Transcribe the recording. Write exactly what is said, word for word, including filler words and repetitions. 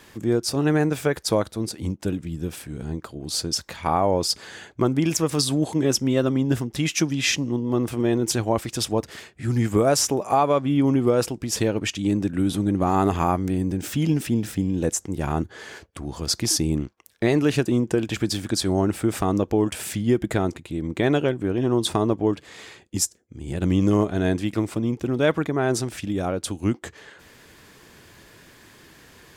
wird, sondern im Endeffekt sorgt uns Intel wieder für ein großes Chaos. Man will zwar versuchen, es mehr oder minder vom Tisch zu wischen und man verwendet sehr häufig das Wort Universal, aber wie Universal bisher bestehende Lösungen waren, haben wir in den vielen, vielen, vielen letzten Jahren durchaus gesehen. Endlich hat Intel die Spezifikation für Thunderbolt vier bekannt gegeben. Generell, wir erinnern uns, Thunderbolt ist mehr oder minder eine Entwicklung von Intel und Apple gemeinsam, viele Jahre zurück.